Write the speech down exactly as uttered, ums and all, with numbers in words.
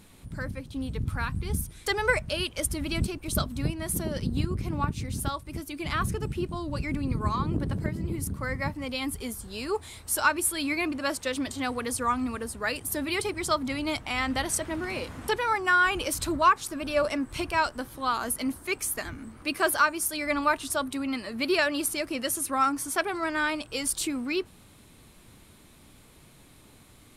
perfect, you need to practice. Step number eight is to videotape yourself doing this so that you can watch yourself, because you can ask other people what you're doing wrong, but the person who's choreographing the dance is you. So obviously you're going to be the best judgment to know what is wrong and what is right. So videotape yourself doing it, and that is step number eight. Step number nine is to watch the video and pick out the flaws and fix them, because obviously you're going to watch yourself doing it in the video and you see, okay, this is wrong. So step number nine is to repeat